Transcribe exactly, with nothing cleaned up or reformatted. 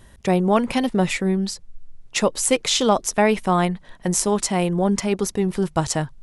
Drain one can of mushrooms. Chop six shallots very fine and sauté in one tablespoonful of butter.